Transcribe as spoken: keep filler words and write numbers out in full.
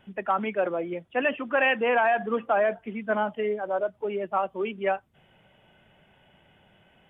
इंतकामी कार्रवाई है। चले शुक्र है देर आया दुरुस्त आया, किसी तरह से अदालत को ये एहसास हो ही गया